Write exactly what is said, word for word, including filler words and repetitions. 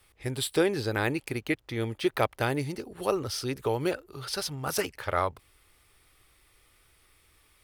ہنٛدوستٲنۍ زنانہٕ کرکٹ ٹیمہ چہ کپتانہِ ہٕنٛدِ وولنہ سۭتۍ گوٚو مےٚ ٲسس مزے خراب۔